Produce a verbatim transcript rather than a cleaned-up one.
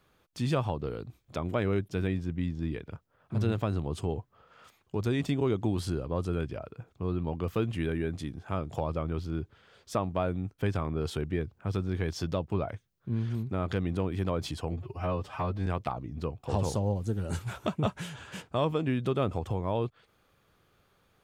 绩效好的人，长官也会睁一只闭一只眼啊。他真的犯什么错？嗯、我曾经听过一个故事啊，不知道真的假的，或者某个分局的员警，他很夸张，就是上班非常的随便，他甚至可以迟到不来。嗯哼，那跟民众一天到晚起冲突，还有还有今天要打民众，好熟哦这个人。然后分局都这样头痛，然后